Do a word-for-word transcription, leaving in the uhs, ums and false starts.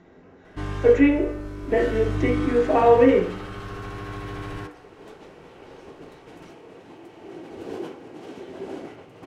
A drink that will take you far away.